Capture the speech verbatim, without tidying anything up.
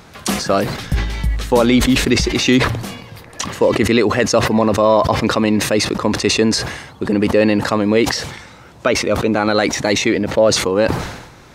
So before I leave you for this issue, I thought I'd give you a little heads up on one of our up and coming Facebook competitions we're going to be doing in the coming weeks. Basically, I've been down the lake today shooting the prize for it.